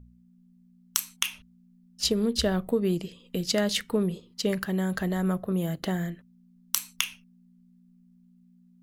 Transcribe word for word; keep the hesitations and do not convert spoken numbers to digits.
Kimu kyakubiri ekya kikumi kyenkanankana amakumi ataano.